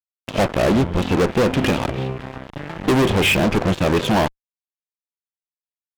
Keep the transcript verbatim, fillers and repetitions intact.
trois tailles pour s'adapter à toutes les races. Et votre chien peut conserver son